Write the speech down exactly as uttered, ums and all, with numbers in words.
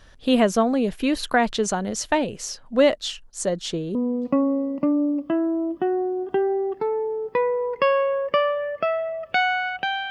"He has only a few scratches on his face, which," said she,